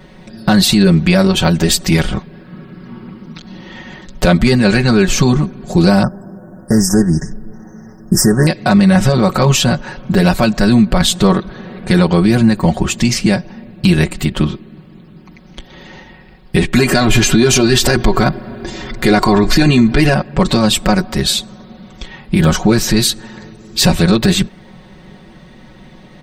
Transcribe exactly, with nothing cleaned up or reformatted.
han sido enviados al destierro. También el reino del sur, Judá, es débil y se ve amenazado a causa de la falta de un pastor que lo gobierne con justicia y rectitud. Explican los estudiosos de esta época que la corrupción impera por todas partes y los jueces, sacerdotes y